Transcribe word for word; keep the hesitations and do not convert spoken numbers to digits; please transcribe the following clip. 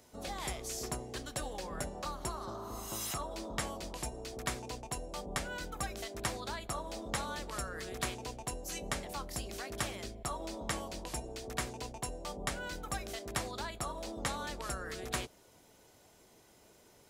Yes, and the door. Uh-huh. Oh. And the right hand pull it I. Oh my word. See, and Foxy Franken. Oh. And the right hand pull it I. Oh my word.